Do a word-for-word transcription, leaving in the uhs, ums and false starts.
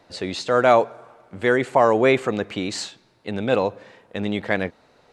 So you start out very far away from the piece in the middle, and then you kind of